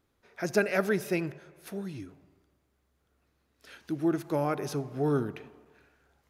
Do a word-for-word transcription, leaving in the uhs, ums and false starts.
has done everything for you. The Word of God is a word